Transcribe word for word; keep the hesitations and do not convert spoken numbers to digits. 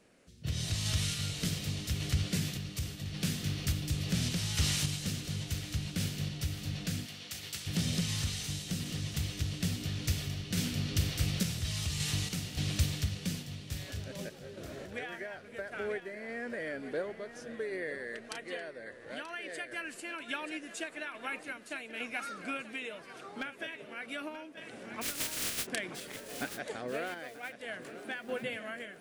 We got Fat Boy Dan and Bell Buxton Beard right together. Y'all ain't checked out his channel. Y'all need to check it out right there. I'm telling you, man, he's got some good videos. Matter of fact, when I get home, I'm gonna page. All right. Right there, Fat Boy Dan, right here.